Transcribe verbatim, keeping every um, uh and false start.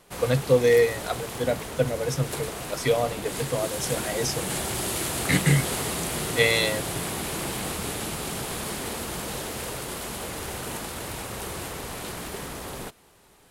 con esto de aprender a pintar me aparecen recomendaciones y le presto atención a eso. eh,